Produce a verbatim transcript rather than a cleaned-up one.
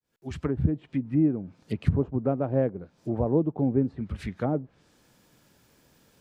Os prefeitos pediram é que fosse mudada a regra. O valor do convênio simplificado